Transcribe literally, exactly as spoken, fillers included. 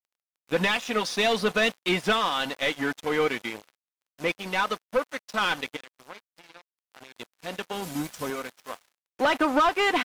The national sales event is on at your Toyota dealer, making now the perfect time to get a great deal on a dependable new Toyota truck. Like a rugged,